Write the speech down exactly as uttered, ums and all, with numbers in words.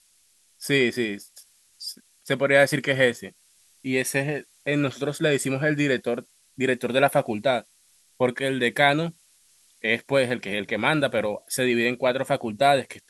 Sí, sí, s- se podría decir que es ese. Y ese es, el- eh, nosotros le decimos el director, director de la facultad, porque el decano es pues el que, el que manda, pero se divide en cuatro facultades, que